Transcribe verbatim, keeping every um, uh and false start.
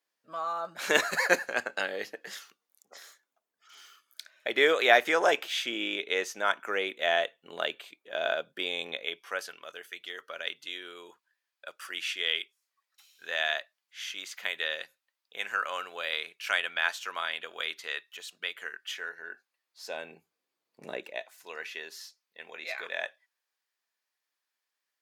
Mom. Alright. I do, yeah, I feel like she is not great at, like, uh, being a present mother figure, but I do appreciate that she's kind of, in her own way, trying to mastermind a way to just make her sure her son, like, flourishes in what he's yeah. good at.